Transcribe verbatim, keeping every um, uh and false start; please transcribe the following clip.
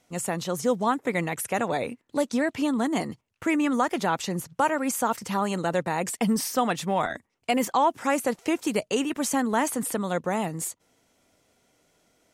essentials you'll want for your next getaway, like European linen, premium luggage options, buttery soft Italian leather bags, and so much more. And is all priced at fifty to eighty percent less than similar brands.